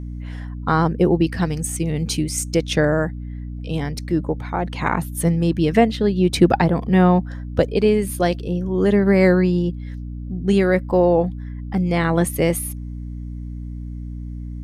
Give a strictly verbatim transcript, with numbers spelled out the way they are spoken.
Um, it will be coming soon to Stitcher and Google Podcasts and maybe eventually YouTube. I don't know, but it is like a literary, lyrical analysis